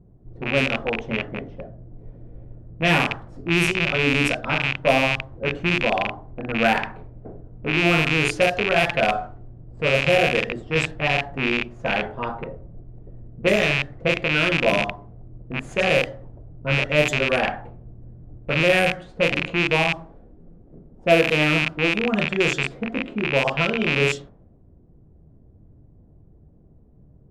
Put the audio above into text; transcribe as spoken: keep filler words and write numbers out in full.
to win the whole championship. Now, it's easy. All you need is an ox ball or cue ball and the rack. What you want to do is set the rack up so the head of it is just at the side pocket. Then, take the nine ball and set it on the edge of the rack. From there, just take the cue ball, set it down. What you want to do is just hit the cue ball, how you wish